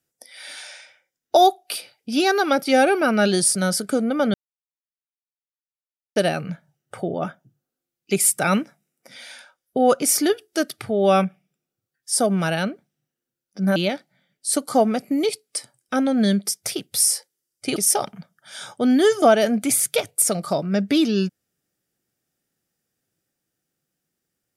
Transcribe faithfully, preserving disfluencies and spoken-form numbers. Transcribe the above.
Och genom att göra de analyserna så kunde man nu den på listan. Och i slutet på sommaren den här, så kom ett nytt anonymt tips till Åkesson. Och nu var det en diskett som kom med bild